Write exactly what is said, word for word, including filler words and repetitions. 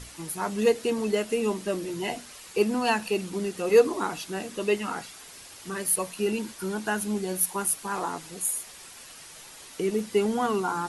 sabe? Do jeito que tem mulher, tem homem também, né? Ele não é aquele bonitão, eu não acho, né? Eu também não acho. Mas só que ele encanta as mulheres com as palavras. Ele tem uma lábia.